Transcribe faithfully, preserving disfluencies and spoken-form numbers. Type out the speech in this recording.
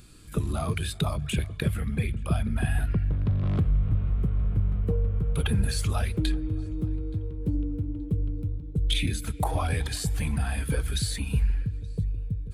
the loudest object ever made by man. But in this light, she is the quietest thing I have ever seen.